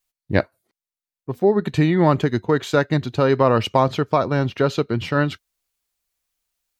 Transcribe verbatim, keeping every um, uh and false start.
Yeah. Before we continue, I want to take a quick second to tell you about our sponsor, Flatlands Jessup Insurance.